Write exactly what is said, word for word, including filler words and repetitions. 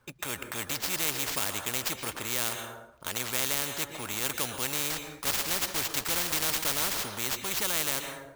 कटकटीची रे ही फारीकणेची प्रक्रिया आनी वेल्यान ते कुरियर कंपनीन कसलेंच स्पश्टीकरण दिनासतना सुबेज पयशे लायल्यात.